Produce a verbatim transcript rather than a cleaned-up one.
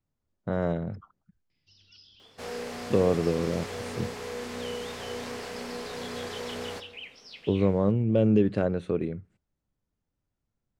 Ha, doğru doğru haklısın. O zaman ben de bir tane sorayım.